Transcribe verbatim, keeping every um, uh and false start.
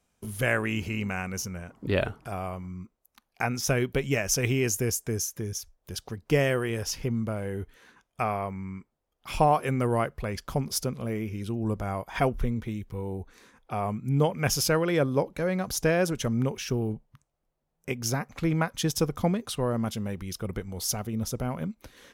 very He-Man, isn't it? Yeah. Um, and so, but yeah, so he is this this this this gregarious himbo, um, heart in the right place constantly. He's all about helping people. Um, not necessarily a lot going upstairs, which I'm not sure exactly matches to the comics, where I imagine maybe he's got a bit more savviness about him.